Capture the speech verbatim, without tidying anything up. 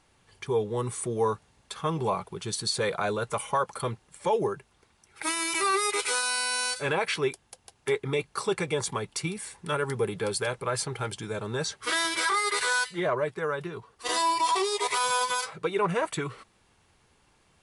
to a one four tongue block, which is to say I let the harp come forward, and actually it may click against my teeth. Not everybody does that, but I sometimes do that on this. Yeah, right there I do. But you don't have to.